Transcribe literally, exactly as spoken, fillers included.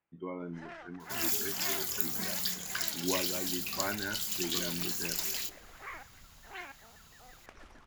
situada en el extremo sureste de la isla guadalupana de Gran Bretaña.